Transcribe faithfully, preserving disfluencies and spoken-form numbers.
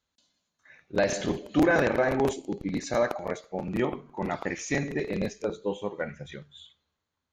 La estructura de rangos utilizada correspondió con la presente en estas dos organizaciones.